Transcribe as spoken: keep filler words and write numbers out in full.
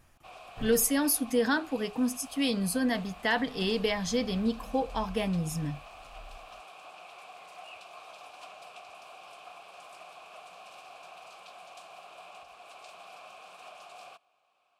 L'océan souterrain pourrait constituer une zone habitable et héberger des micro-organismes.